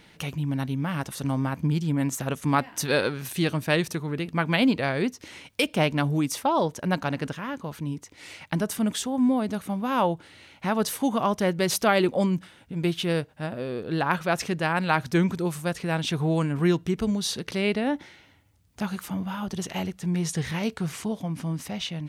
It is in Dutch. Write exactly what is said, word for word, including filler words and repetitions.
Kijk niet meer naar die maat. Of er nou maat medium in staat of maat ja. vierenvijftig of weet ik. Maakt mij niet uit. Ik kijk naar hoe iets valt. En dan kan ik het dragen of niet. En dat vond ik zo mooi. Ik dacht van wauw. Hè, wat vroeger altijd bij styling on, een beetje hè, laag werd gedaan. Laagdunkend over werd gedaan. Als je gewoon real people moest kleden. Dacht ik van wauw. Dat is eigenlijk de meest rijke vorm van fashion.